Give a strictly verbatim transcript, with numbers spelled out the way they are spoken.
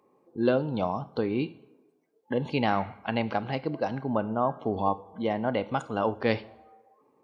lớn nhỏ tùy ý. Đến khi nào anh em cảm thấy cái bức ảnh của mình nó phù hợp và nó đẹp mắt là ok.